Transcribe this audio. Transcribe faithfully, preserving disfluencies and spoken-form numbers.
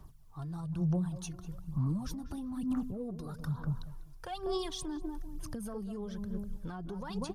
А на одуванчик можно поймать облако? Конечно, сказал ежик. На одуванчик